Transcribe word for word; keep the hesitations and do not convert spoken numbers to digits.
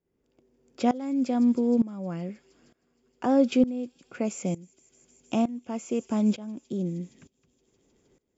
Jalan Jambu Mawar, Aljunied Crescent and Pasir Panjang Inn.